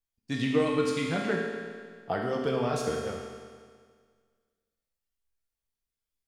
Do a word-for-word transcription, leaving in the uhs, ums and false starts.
Did you grow up in ski country? I grew up in Alaska, yeah.